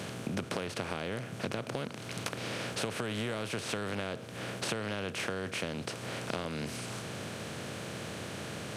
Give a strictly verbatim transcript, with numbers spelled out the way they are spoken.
the place to hire at that point. So for a year, I was just serving at serving at a church, and um,